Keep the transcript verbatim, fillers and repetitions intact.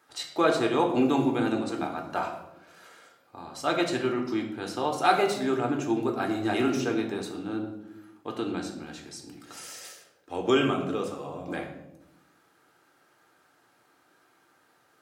치과 재료 공동 구매하는 것을 막았다. 아, 싸게 재료를 구입해서 싸게 진료를 하면 좋은 것 아니냐 이런 주장에 대해서는 어떤 말씀을 하시겠습니까? 법을 만들어서 네.